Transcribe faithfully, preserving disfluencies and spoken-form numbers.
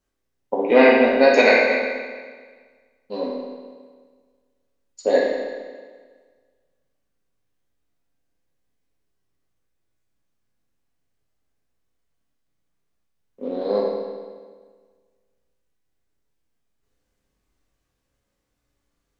ผมคิดว่าน่าจะหนักนะอืมใช่อืม